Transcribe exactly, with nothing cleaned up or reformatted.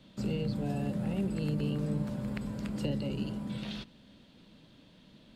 This is what I'm eating today.